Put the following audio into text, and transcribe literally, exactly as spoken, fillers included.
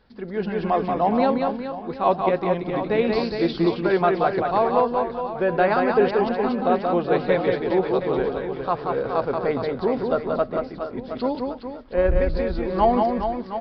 Distribution is multinomial. Without getting into details, this looks very much like a power law. The diameter is constant. That was the heaviest proof. That was a half, half a page proof. That, but it's, it's true. Uh, this is known